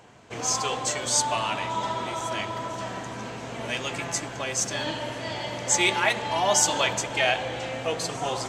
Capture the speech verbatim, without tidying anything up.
It's still too spotty. What do you think? Are they looking too placed in? See, I'd also like to get poke some holes